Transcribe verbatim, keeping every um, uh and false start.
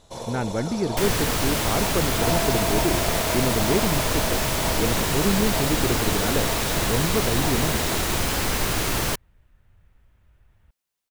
நான் வண்டியை ரிவர்ஸ் எடுத்து பார்க் பண்ண சிரமப்படும் போது என்னோட லேடி இன்ஸ்பெக்டர் எனக்கு பொறுமையாக சொல்லிக் கொடுக்கறதுனால ரொம்ப தைரியமா இருக்கு.